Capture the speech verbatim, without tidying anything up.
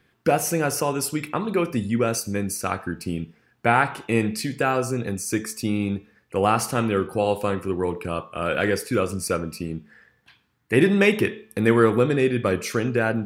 Best thing I saw this week, I'm going to go with the U S men's soccer team. Back in two thousand sixteen, the last time they were qualifying for the World Cup, uh, I guess two thousand seventeen, they didn't make it, and they were eliminated by Trinidad and